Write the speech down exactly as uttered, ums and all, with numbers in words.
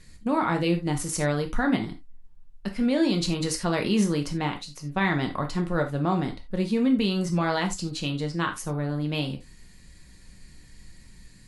nor are they necessarily permanent. A chameleon changes color easily to match its environment or temper of the moment, but a human being's more lasting change is not so readily made.